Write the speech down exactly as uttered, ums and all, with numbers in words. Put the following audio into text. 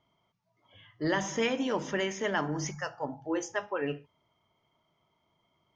La serie ofrece la música compuesta por el